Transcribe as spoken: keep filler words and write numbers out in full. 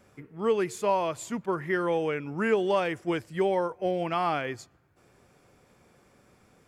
really saw a superhero in real life with your own eyes.